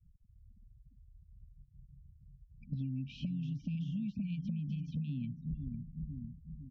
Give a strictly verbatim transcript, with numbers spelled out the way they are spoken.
Я вообще уже сижусь с этими детьми.